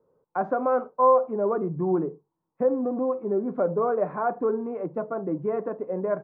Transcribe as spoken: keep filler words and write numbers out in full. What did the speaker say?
asaman o ina waɗi duule, henndu ndu ina wifa doole haa tolni e capanɗe jeetati e nder